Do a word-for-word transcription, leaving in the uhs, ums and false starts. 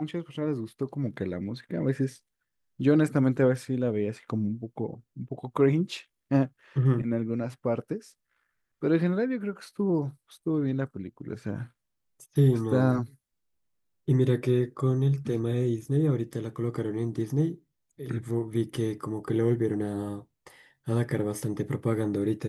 muchas personas les gustó como que la música, a veces, yo honestamente a veces sí la veía así como un poco, un poco cringe Ujú. en algunas partes, pero en general yo creo que estuvo, estuvo bien la película, o sea, Sí, está, no. Y mira que con el tema de Disney, ahorita la colocaron en Disney, el, vo- vi que como que le volvieron a, a sacar bastante propaganda ahorita.